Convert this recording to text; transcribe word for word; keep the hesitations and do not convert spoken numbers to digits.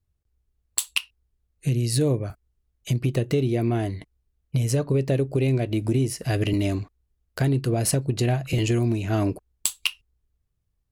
Erizooba empita teri y'amaani neeza kuba etarikurenga degrees abiri n'emwe kandi nitubaasa kugira enjura omu ihangwe.